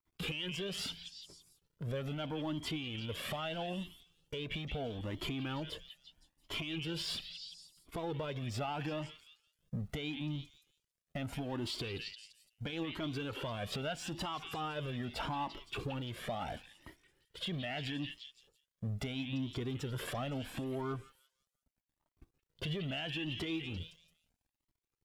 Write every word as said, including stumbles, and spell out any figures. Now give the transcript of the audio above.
Kansas, they're the number one team. The final A P poll that came out, Kansas, followed by Gonzaga, Dayton, and Florida State. Baylor comes in at five. So that's the top five of your top twenty-five. Could you imagine Dayton getting to the Final Four? Could you imagine Dayton